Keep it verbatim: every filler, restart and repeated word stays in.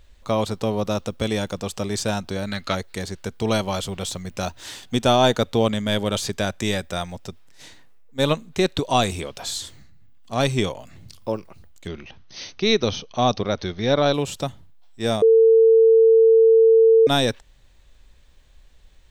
kausi. Toivotaan, että peliaika tuosta lisääntyy ja ennen kaikkea sitten tulevaisuudessa, mitä, mitä aika tuo, niin me ei voida sitä tietää, mutta meillä on tietty aihio tässä. Aihio on. On. Kyllä. Kiitos Aatu Räty vierailusta ja näin, että